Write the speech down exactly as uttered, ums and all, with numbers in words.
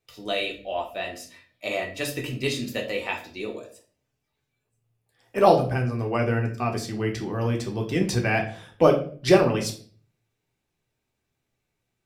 play offense and just the conditions that they have to deal with? It all depends on the weather, and it's obviously way too early to look into that. But generally